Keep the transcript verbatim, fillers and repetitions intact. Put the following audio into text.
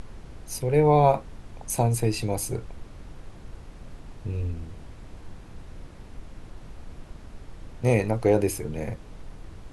それは賛成します。うん。ねえ、なんか嫌ですよね。